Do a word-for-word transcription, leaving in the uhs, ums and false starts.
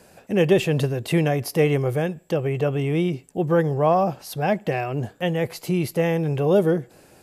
In addition to the two-night stadium event, W W E will bring Raw, SmackDown, N X T Stand and Deliver,